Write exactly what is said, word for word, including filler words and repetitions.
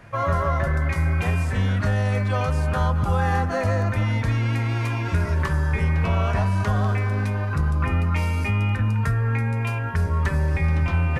Que sin ellos no puede vivir mi corazón.